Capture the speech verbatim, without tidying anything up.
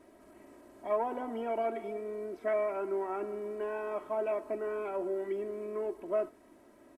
أولم ير الإنسان أنا خلقناه من نطفة